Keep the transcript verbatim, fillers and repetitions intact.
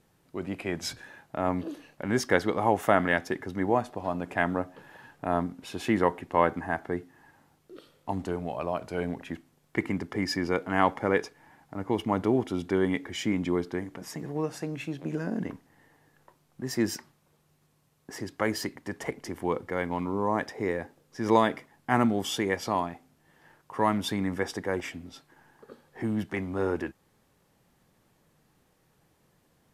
with your kids. Um, and in this case, we've got the whole family at it because my wife's behind the camera, um, so she's occupied and happy. I'm doing what I like doing, which is picking to pieces an owl pellet. And of course, my daughter's doing it because she enjoys doing it. But think of all the things she's been learning. This is this is basic detective work going on right here. This is like Animal C S I, crime scene investigations. Who's been murdered?